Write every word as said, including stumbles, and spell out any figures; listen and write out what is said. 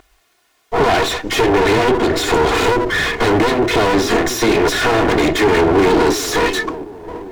White generally opens for her and then plays what seems harmony during Wheeler's set.